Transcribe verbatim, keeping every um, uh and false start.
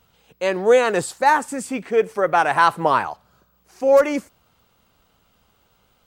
and ran as fast as he could for about a half mile. forty